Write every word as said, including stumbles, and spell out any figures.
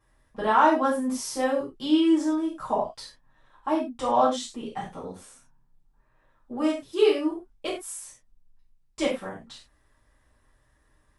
But I wasn't so easily caught. I dodged the Ethels. With you, it's different.